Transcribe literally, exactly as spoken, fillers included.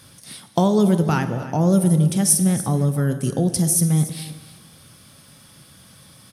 All over the Bible, all over the New Testament, all over the Old Testament,